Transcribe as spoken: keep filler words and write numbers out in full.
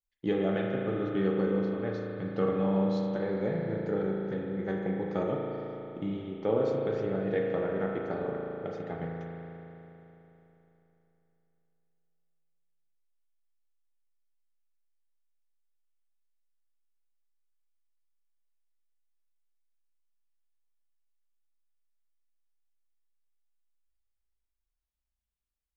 Y obviamente, pues los videojuegos son eso, entornos tres D dentro de- del, del computador y todo eso pues iba directo a la graficadora, básicamente.